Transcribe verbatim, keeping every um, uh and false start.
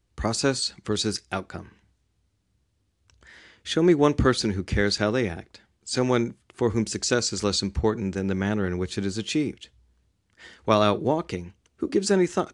Process versus outcome. Show me one person who cares how they act, someone for whom success is less important than the manner in which it is achieved. While out walking, who gives any thought